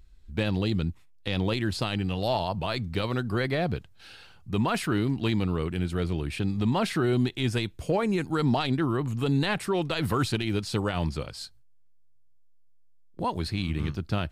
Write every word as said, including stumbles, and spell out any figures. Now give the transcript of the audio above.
Ben Lehman, and later signed into law by Governor Greg Abbott. The mushroom, Lehman wrote in his resolution, the mushroom is a poignant reminder of the natural diversity that surrounds us. What was he eating mm-hmm. at the time?